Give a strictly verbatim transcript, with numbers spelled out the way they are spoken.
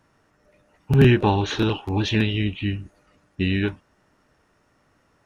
为保持活性益菌，以